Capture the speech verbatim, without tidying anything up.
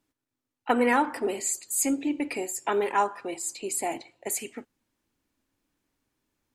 "I'm an alchemist simply because I'm an alchemist," he said, as he prepared